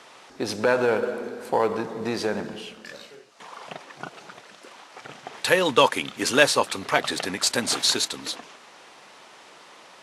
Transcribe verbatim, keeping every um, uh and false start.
is better for the, these animals. Tail docking is less often practiced in extensive systems.